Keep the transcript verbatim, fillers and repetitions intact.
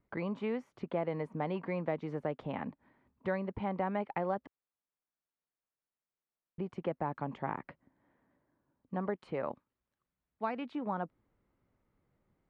green juice to get in as many green veggies as I can. During the pandemic, I let the to get back on track. Number two, why did you want to